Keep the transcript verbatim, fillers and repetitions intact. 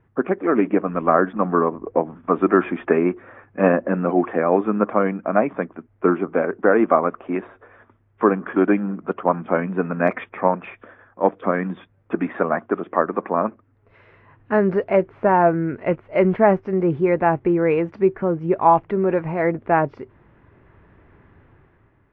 particularly given the large number of, of visitors who stay uh, in the hotels in the town. And I think that there's a very, very valid case for including the Twin Towns in the next tranche of towns to be selected as part of the plan. And it's um it's interesting to hear that be raised, because you often would have heard that